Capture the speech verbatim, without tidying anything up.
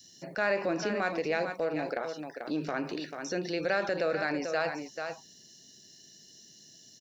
care conțin material pornografic infantil. Sunt livrate de organizații